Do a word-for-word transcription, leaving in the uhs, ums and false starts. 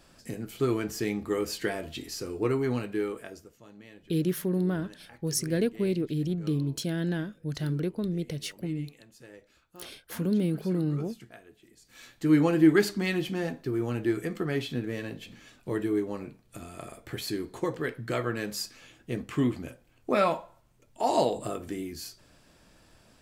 eri fuluma osigale ku eryo eridde emityana otambuleko mita kikumi. Fuluma enkulungu. Do we want to do risk management? Do we want to do information advantage? Or do we want to uh, pursue corporate governance improvement? Well, all of these